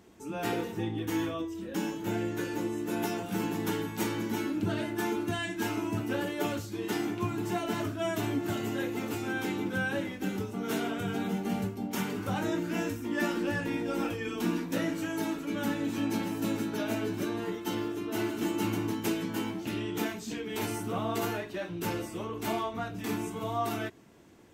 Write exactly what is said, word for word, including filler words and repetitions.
Lärte gibi yatken daydım daydım bu ter yaşlı buncalardan katta kimsen daydı kızlar karı kızga xaridor yo'q hech unutmang sizlar daydi kızlar kiygan shimiz tor ekanda zo'r qomatingiz bor